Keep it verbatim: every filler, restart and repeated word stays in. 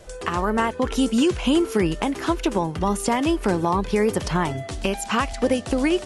Our mat will keep you pain-free and comfortable while standing for long periods of time. It's packed with a three